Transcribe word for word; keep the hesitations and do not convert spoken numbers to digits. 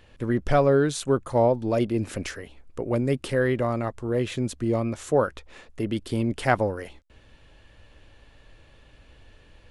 The repellers were called light infantry, but when they carried on operations beyond the fort, they became cavalry.